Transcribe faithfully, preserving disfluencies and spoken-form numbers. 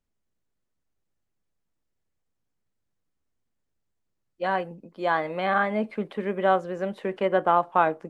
Ya yani meyhane kültürü biraz bizim Türkiye'de daha farklı.